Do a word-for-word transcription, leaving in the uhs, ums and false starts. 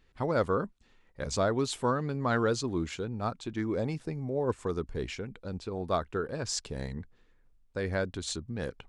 However, as I was firm in my resolution not to do anything more for the patient until Doctor S came, they had to submit.